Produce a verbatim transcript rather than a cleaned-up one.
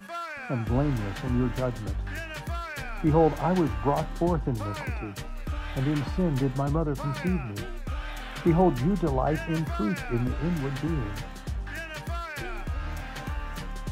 and blameless in your judgment. Behold, I was brought forth in iniquity, and in sin did my mother conceive me. Behold, you delight in truth in the inward being.